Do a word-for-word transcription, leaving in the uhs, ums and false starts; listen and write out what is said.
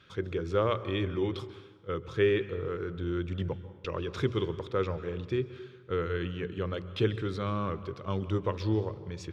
près de Gaza et l'autre euh, près euh, de, du Liban. Genre, il y a très peu de reportages en réalité. Euh, il y, y en a quelques-uns, peut-être un ou deux par jour, mais c'est